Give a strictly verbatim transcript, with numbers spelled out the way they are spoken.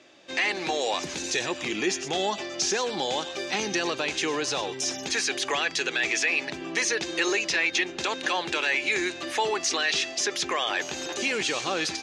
and more to help you list more, sell more and elevate your results. To subscribe to the magazine, visit eliteagent.com.au forward slash subscribe. Here is your host,